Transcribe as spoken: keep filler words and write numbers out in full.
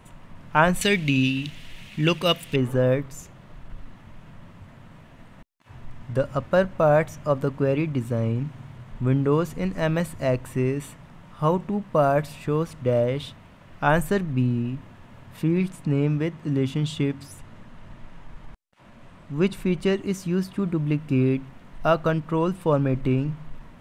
Answer D. Look up wizards. The upper parts of the query design. Windows in M S Access. How to parts shows dash. Answer B. Fields name with relationships. Which feature is used to duplicate a control formatting?